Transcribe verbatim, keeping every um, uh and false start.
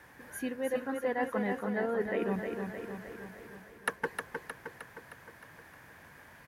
Sirve de frontera con el condado de Tyrone.